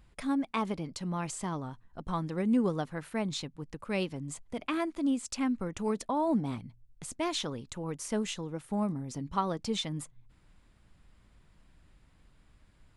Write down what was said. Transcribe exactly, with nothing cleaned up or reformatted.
come evident to Marcella upon the renewal of her friendship with the Cravens that Anthony's temper towards all men, especially towards social reformers and politicians,